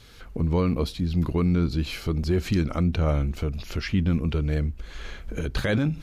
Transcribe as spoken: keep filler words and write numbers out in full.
und wollen aus diesem Grunde sich von sehr vielen Anteilen von verschiedenen Unternehmen äh, trennen.